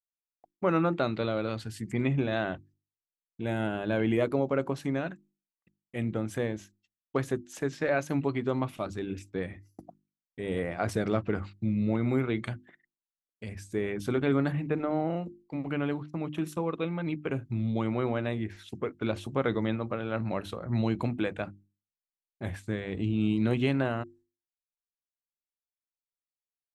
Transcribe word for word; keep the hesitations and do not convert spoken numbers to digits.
Bueno, no tanto, la verdad. O sea, si tienes la, la, la habilidad como para cocinar, entonces, pues se, se, se hace un poquito más fácil este, eh, hacerla, pero es muy, muy rica. Este, solo que a alguna gente no, como que no le gusta mucho el sabor del maní, pero es muy, muy buena y es súper, te la súper recomiendo para el almuerzo. Es muy completa. Este, y no llena.